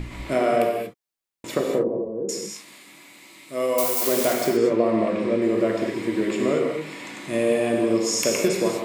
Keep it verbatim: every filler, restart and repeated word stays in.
Uh, threat is. Oh, I went back to the alarm mode. Let me go back to the configuration mode, and we'll set this one.